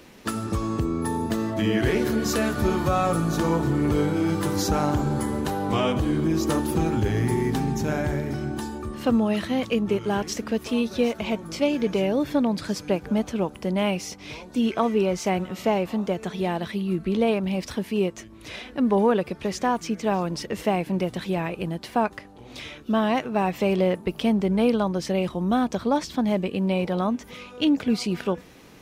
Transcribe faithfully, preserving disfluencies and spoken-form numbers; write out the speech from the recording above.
Die regen zegt we waren zo gelukkig samen, maar nu is dat verleden tijd. Vanmorgen in dit laatste kwartiertje het tweede deel van ons gesprek met Rob de Nijs, die alweer zijn vijfendertigjarige jubileum heeft gevierd. Een behoorlijke prestatie trouwens, vijfendertig jaar in het vak. Maar waar vele bekende Nederlanders regelmatig last van hebben in Nederland, inclusief Rob